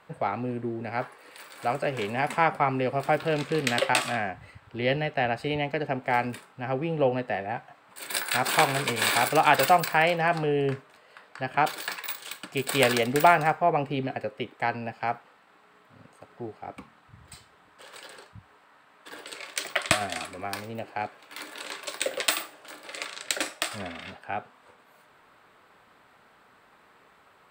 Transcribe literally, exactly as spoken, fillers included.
ขวามือดูนะครับเราจะเห็นนะครับค่าความเร็วค่อยๆเพิ่มขึ้นนะครับอ่าเหรียญในแต่ละชนิดนั้นก็จะทำการนะครับวิ่งลงในแต่ละนะครับช่องนั่นเองครับเราอาจจะต้องใช้นะครับมือนะครับเกี่ยเหรียญดูบ้างนะครับเพราะบางทีมันอาจจะติดกันนะครับสักครู่ครับอ่าประมาณนี้นะครับอ่านะครับ